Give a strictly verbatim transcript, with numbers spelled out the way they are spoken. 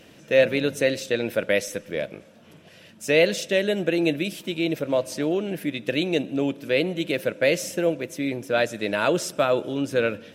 der Velozellstellen verbessert werden. Zellstellen bringen wichtige Informationen für die dringend notwendige Verbesserung bzw. den Ausbau unserer